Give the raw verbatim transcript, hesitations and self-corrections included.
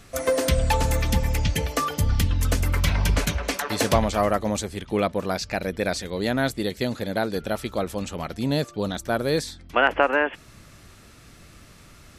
Y sepamos ahora cómo se circula por las carreteras segovianas. Dirección General de Tráfico, Alfonso Martínez. Buenas tardes. Buenas tardes.